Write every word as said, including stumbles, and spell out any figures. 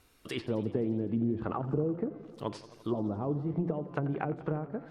dat Israël meteen die muur is gaan afbreken. Want landen houden zich niet altijd aan die uitspraken.